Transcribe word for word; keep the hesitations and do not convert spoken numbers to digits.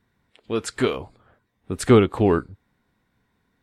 Let's go. Let's go to court.